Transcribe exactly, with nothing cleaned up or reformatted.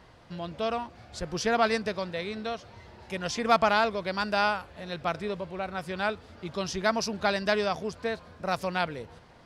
Montoro se pusiera valiente con De Guindos, que nos sirva para algo que manda en el Partido Popular Nacional y consigamos un calendario de ajustes razonable.